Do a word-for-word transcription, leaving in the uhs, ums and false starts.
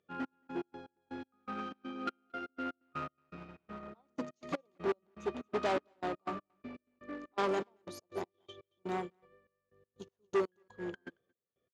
Kötü dalgalardan ağlamam bu seferler. İnan, yıkıldığında kumdan.